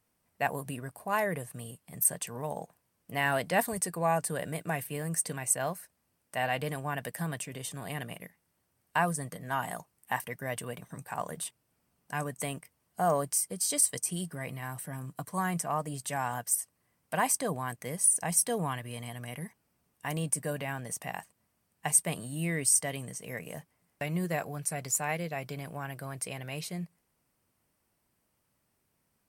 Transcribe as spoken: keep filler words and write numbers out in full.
that will be required of me in such a role. Now, it definitely took a while to admit my feelings to myself that I didn't want to become a traditional animator. I was in denial after graduating from college. I would think, oh, it's it's just fatigue right now from applying to all these jobs, but I still want this. I still want to be an animator. I need to go down this path. I spent years studying this area. I knew that once I decided I didn't want to go into animation,